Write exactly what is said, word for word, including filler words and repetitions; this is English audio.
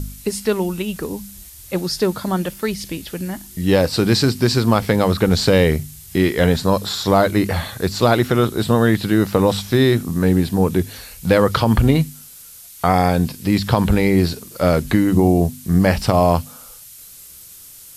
it's still all legal. It will still come under free speech, wouldn't it? Yeah. So this is this is my thing. I was going to say, it, and it's not slightly. It's slightly. It's not really to do with philosophy. Maybe it's more to. They're a company, and these companies, uh, Google, Meta,